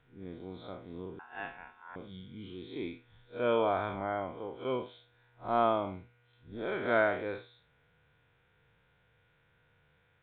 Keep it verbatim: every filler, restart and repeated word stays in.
usually eat. So I have my own little oats. Um, the other guy, I guess,